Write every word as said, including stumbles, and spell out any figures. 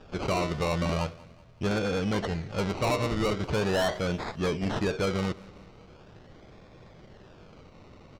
to solve the problem. Uh, yeah, mention as a solver of the total offense, yet U C F doesn't